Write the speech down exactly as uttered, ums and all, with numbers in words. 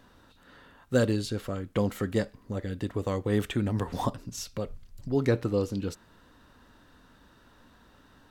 That is, if I don't forget, like I did with our Wave two number ones, but we'll get to those in just